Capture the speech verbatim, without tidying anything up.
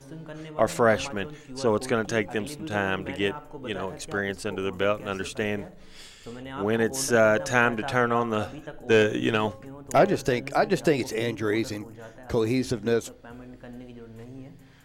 are freshmen, so it's going to take them some time to get, you know, experience under their belt and understand when it's uh, time to turn on the, the, you know. I just think I just think it's injuries and cohesiveness.